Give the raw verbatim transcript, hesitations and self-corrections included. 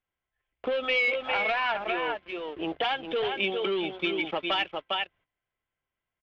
come a radio, intanto in blu, quindi fa parte